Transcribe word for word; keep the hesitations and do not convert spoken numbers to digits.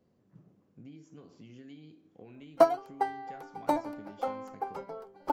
These nodes usually only go through just one circulation cycle.